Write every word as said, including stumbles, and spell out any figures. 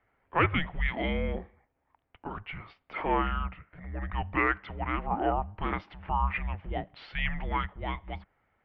I think we all are just tired and want to go back to whatever our best version of what seemed like what was